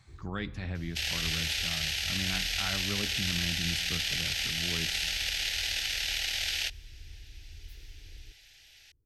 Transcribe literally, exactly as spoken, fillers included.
great to have you as part of Red Sky. I mean, I, I really can't imagine this book without your voice.